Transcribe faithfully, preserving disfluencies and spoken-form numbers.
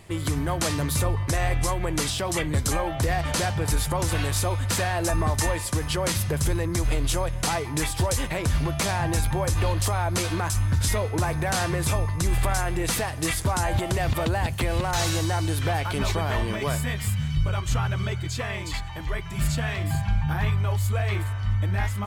You know when I'm so mad, growing and showing the glow that rappers is frozen and so sad. Let my voice rejoice, the feeling you enjoy I destroy, hey, with kindness, boy, don't try make my soul like diamonds. Hope you find it satisfying, you're never lacking lying. I'm just back and trying. It don't make what? sense, but I'm trying to make a change and break these chains. I ain't no slave, and that's my